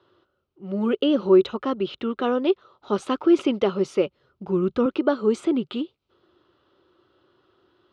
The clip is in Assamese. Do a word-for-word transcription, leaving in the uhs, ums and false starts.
মোৰ এই হৈ থকা বিষটোৰ কাৰণে সঁচাকৈয়ে চিন্তা হৈছে। গুৰুতৰ কিবা হৈছে নেকি?